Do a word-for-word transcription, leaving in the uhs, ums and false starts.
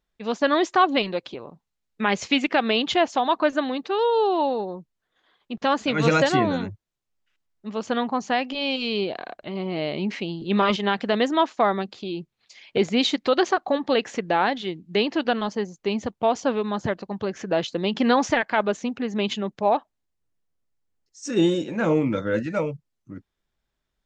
E você não está vendo aquilo. Mas fisicamente é só uma coisa muito. Então, É assim, uma você gelatina, né? não. Você não consegue, é, enfim, imaginar que da mesma forma que existe toda essa complexidade dentro da nossa existência, possa haver uma certa complexidade também, que não se acaba simplesmente no pó. Sim, não, na verdade não.